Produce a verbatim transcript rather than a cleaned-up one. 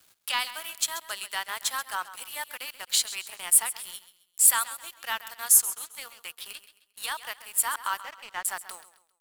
कॅल्वरीच्या बलिदानाच्या गांभीर्याकडे लक्ष वेधण्यासाठी सामूहिक प्रार्थना सोडून देऊन देखील या प्रथेचा आदर केला जातो.